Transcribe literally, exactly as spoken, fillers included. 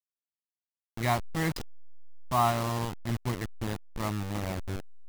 We got first file import your clip from wherever.